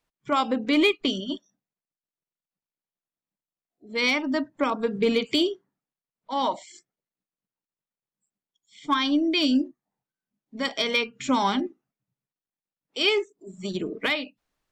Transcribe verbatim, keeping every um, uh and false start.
probability where the probability of finding the electron is zero, right?